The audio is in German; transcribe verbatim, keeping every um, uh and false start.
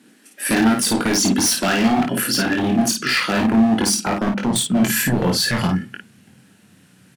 Ferner zog er sie bisweilen auf seine Lebensbeschreibungen des Aratos und Pyrrhos heran.